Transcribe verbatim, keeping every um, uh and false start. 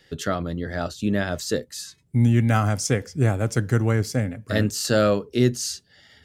the trauma in your house, you now have six. You now have six. Yeah, that's a good way of saying it, Brent. And so it's